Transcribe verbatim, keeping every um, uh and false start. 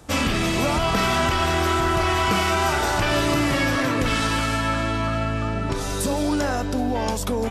Don't let the walls go